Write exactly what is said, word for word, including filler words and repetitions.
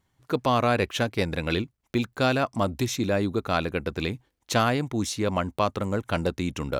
നാഗ്പാറ രക്ഷാകേന്ദ്രങ്ങളിൽ പിൽക്കാല മധ്യശിലായുഗ കാലഘട്ടത്തിലെ ചായം പൂശിയ മൺപാത്രങ്ങൾ കണ്ടെത്തിയിട്ടുണ്ട്.